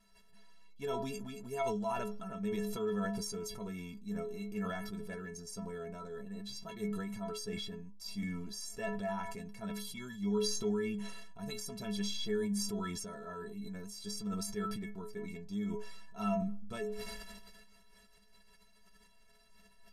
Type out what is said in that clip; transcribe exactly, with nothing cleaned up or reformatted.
you know, we, we, we have a lot of, I don't know, maybe a third of our episodes probably, you know, interact with veterans in some way or another. And it just might be a great conversation to step back and kind of hear your story. I think sometimes just sharing stories are, are you know, it's just some of the most therapeutic work that we can do. Um, but